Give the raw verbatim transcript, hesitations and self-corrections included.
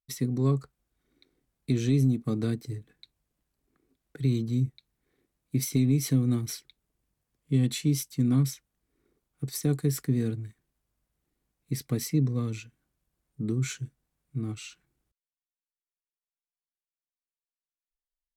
всех благ и жизни податель. Приди и вселися в нас, и очисти нас от всякой скверны, и спаси блаже души наши.